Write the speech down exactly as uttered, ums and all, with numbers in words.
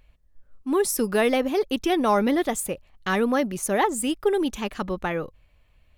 মোৰ sugar level এতিয়া নৰ্মেলত আছে আৰু মই বিচৰা যিকোনো মিঠাই খাব পাৰোঁ।